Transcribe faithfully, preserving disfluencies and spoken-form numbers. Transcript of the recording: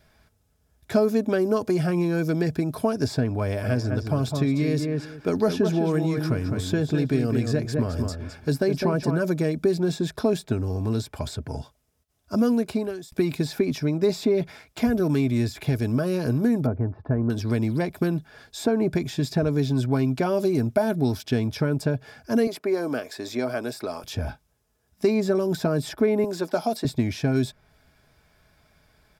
COVID may not be hanging over M I P in quite the same way it has in the past two years, but Russia's war in Ukraine will certainly be on execs' minds as they try to navigate business as close to normal as possible. Among the keynote speakers featuring this year, Candle Media's Kevin Mayer and Moonbug Entertainment's Rennie Reckman, Sony Pictures Television's Wayne Garvey and Bad Wolf's Jane Tranter, and H B O Max's Johannes Larcher. These alongside screenings of the hottest new shows